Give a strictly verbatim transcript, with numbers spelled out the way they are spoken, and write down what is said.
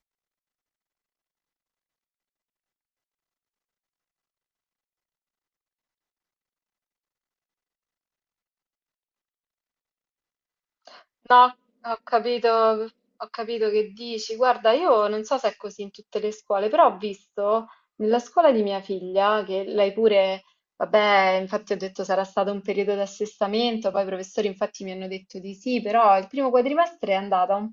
No, ho capito, ho capito che dici. Guarda, io non so se è così in tutte le scuole, però ho visto nella scuola di mia figlia, che lei pure, vabbè, infatti ho detto sarà stato un periodo di assestamento, poi i professori infatti mi hanno detto di sì, però il primo quadrimestre è andata un